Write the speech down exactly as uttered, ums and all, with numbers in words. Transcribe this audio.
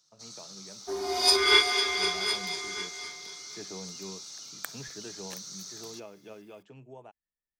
给你找那个圆盘，然后你就是这时候你就同时的时候，你这时候要要要蒸锅吧。